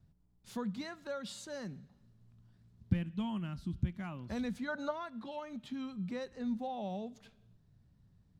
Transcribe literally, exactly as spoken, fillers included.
Forgive their sin. Perdona sus pecados. And if you're not going to get involved,